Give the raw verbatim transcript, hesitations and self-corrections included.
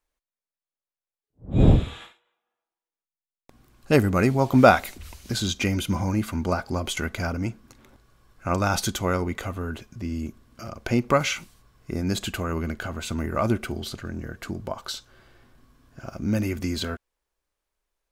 Hey everybody, welcome back. This is James Mahoney from Black Lobster Academy. In our last tutorial we covered the uh, paintbrush. In this tutorial we're going to cover some of your other tools that are in your toolbox. Uh, many of these are